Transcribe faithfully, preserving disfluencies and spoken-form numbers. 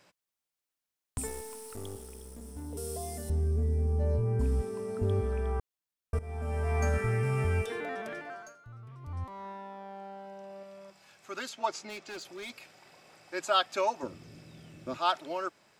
For this What's Neat this week, it's October. The hot water